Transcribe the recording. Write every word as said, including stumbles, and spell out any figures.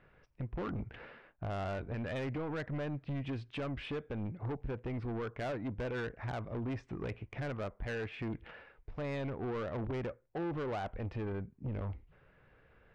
important. Uh, and, and I don't recommend you just jump ship and hope that things will work out. You better have at least like a kind of a parachute plan or a way to overlap into, you know,